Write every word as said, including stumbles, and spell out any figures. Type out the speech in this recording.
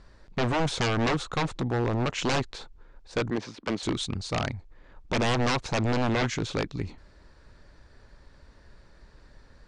"The rooms are most comfortable and much liked," said Missus Bensusan, sighing, "but I have not had many lodgers lately."